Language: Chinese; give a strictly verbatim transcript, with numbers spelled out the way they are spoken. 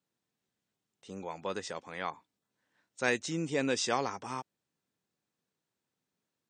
听广播的小朋友，在今天的小喇叭